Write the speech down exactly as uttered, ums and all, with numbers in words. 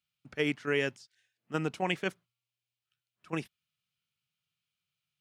Patriots. And then the twenty-fifth, twenty